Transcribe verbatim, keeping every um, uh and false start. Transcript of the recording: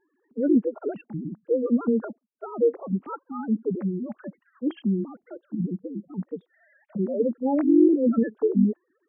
Irgendwie alles so man das dadurch auch ein paar Zahlen zu den Lokalzwischenmarkt zwanzig vierundzwanzig vermeldet wurden. Und dann ist eben